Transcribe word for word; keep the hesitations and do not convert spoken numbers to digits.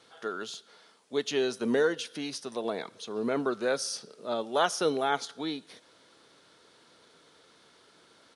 which is the marriage feast of the Lamb. So remember this uh, lesson last week